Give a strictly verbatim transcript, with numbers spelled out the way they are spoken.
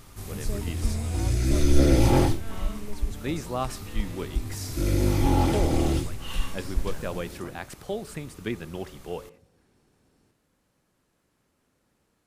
whatever it is. These last few weeks, Paul, as we've worked our way through Acts, Paul seems to be the naughty boy.